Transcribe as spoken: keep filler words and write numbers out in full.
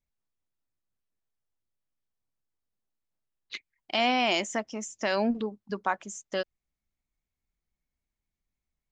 É, essa questão do, do Paquistão.